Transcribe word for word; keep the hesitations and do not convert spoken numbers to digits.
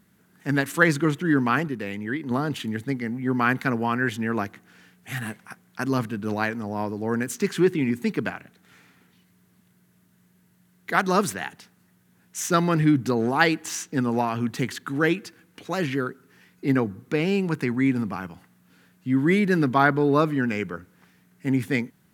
And that phrase goes through your mind today, and you're eating lunch, and you're thinking, your mind kind of wanders, and you're like, man, I, I'd love to delight in the law of the Lord. And it sticks with you, and you think about it. God loves that. Someone who delights in the law, who takes great pleasure in obeying what they read in the Bible. You read in the Bible, love your neighbor, and you think,